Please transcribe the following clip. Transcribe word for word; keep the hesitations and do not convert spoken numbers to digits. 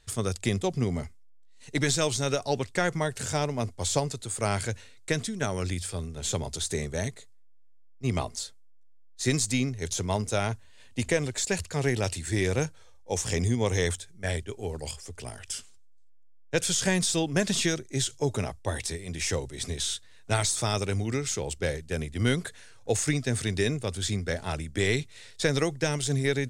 van dat kind opnoemen. Ik ben zelfs naar de Albert Kuipmarkt gegaan om aan passanten te vragen... kent u nou een lied van Samantha Steenwijk? Niemand. Sindsdien heeft Samantha, die kennelijk slecht kan relativeren... of geen humor heeft, mij de oorlog verklaard. Het verschijnsel manager is ook een aparte in de showbusiness. Naast vader en moeder, zoals bij Danny de Munk... of vriend en vriendin, wat we zien bij Ali B... zijn er ook dames en heren